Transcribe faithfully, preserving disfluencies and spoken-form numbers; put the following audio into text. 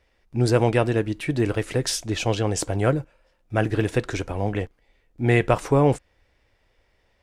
Nous avons gardé l'habitude et le réflexe d'échanger en espagnol, malgré le fait que je parle anglais. Mais parfois, on